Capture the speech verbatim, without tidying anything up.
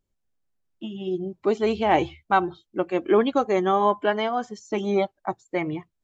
Y pues le dije, ay, vamos, lo que, lo único que no planeo es seguir abstemia.